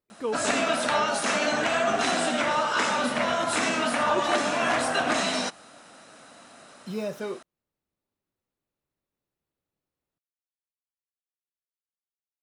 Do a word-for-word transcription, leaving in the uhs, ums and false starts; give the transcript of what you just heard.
Go yeah, so